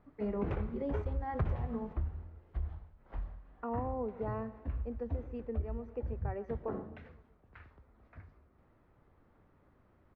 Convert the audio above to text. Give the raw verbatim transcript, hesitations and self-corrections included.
pero comida y cena ya no. Oh, ya. Entonces sí, tendríamos que checar eso por...